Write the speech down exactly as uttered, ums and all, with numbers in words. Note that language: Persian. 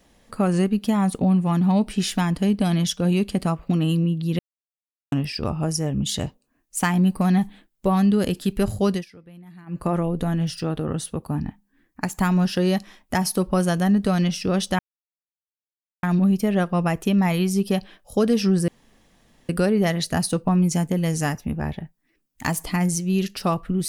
کاذبی که از عنوانها و پیشوندهای دانشگاهی و کتابخونه‌ای میگیره دانشجو حاضر میشه. سعی میکنه باند و اکیپ خودش رو بین همکارا و دانشجوها درست بکنه. از تماشای دست و پا زدن دانشجوهاش در محیط رقابتی مریضی که خودش روزگاری درش دست و پا میزده لذت میبره. از تزویر، چاپلوسی